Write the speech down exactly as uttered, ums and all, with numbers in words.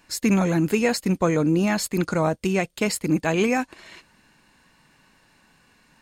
στην Ολλανδία, στην Πολωνία, στην Κροατία και στην Ιταλία.